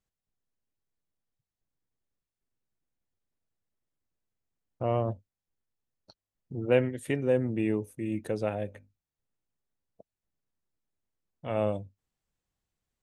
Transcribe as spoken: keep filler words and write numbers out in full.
اه، لم في الليمبي وفي كذا حاجة. اه.